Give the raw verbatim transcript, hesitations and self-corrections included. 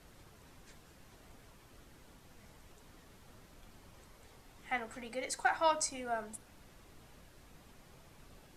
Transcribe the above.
handle pretty good. It's quite hard to um,